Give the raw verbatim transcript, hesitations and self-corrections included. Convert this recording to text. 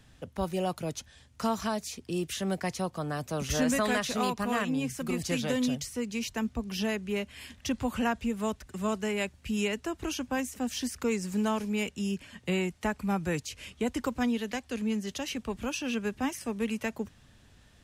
powielokroć kochać i przymykać oko na to, że przymykać są naszymi oko panami. I niech sobie w, w tej rzeczy. doniczce gdzieś tam pogrzebie, czy pochlapie wod, wodę jak pije, to proszę Państwa, wszystko jest w normie i y, tak ma być. Ja tylko Pani redaktor w międzyczasie poproszę, żeby Państwo byli tak